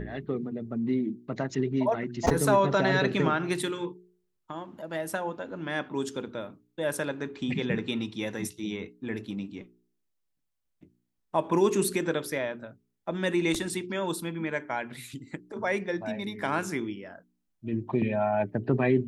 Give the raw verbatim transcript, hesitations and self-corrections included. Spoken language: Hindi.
यार तो मतलब बंदी पता चले कि और भाई जिससे ऐसा तुम इतना होता ना प्यार यार कि करते हो। मान के चलो, हाँ अब ऐसा होता अगर मैं अप्रोच करता तो ऐसा लगता ठीक है लड़के ने किया था इसलिए लड़की ने किया, अप्रोच उसके तरफ से आया था। अब मैं रिलेशनशिप में हूँ उसमें भी मेरा काट रही है तो भाई गलती मेरी कहाँ भाई से हुई यार। बिल्कुल यार, तब तो भाई